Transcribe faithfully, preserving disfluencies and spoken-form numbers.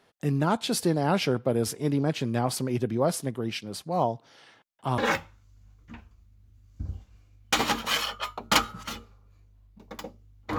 and not just in Azure, but as Andy mentioned, now some A W S integration as well. Um,